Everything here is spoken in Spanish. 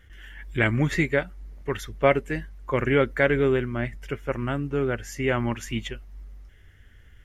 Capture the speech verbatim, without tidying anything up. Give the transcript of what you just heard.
La música, por su parte, corrió a cargo del maestro Fernando García Morcillo.